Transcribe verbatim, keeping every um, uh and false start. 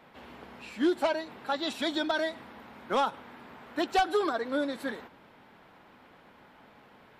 슈타레 가지 쉐지 말에 봐. 대장주 말에 응원해 주리.